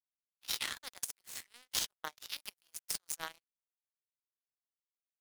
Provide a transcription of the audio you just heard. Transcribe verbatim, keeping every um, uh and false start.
Ich habe das Gefühl, schon mal hier gewesen zu sein.